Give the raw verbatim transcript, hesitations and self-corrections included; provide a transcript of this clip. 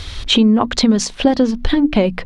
She knocked him as flat as a pancake,